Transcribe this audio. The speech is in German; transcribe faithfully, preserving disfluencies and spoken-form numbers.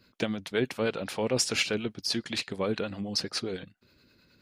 damit weltweit an vorderster Stelle bezüglich Gewalt an Homosexuellen.